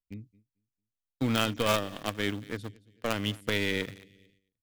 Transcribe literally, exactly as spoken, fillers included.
un alto a, a Perú. Eso para mí fue